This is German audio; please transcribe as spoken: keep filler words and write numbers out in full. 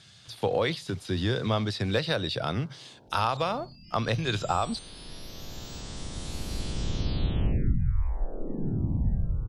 für euch sitze hier, immer ein bisschen lächerlich an. Aber am Ende des Abends